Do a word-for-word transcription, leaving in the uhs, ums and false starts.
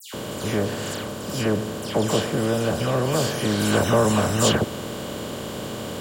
de, de poco sirven las normas y las normas no